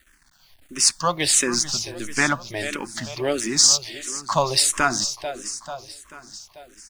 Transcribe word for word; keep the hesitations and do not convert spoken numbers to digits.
This progresses to the development of fibrosis, cholestasis.